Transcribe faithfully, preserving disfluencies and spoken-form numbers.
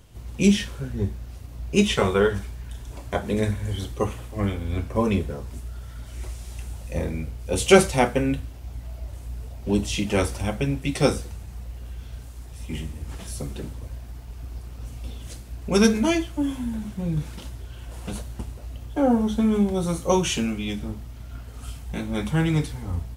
each each other happening as performing in Ponyville. And it's just happened, which she just happened because she something. With a night there was, was this ocean view and then turning into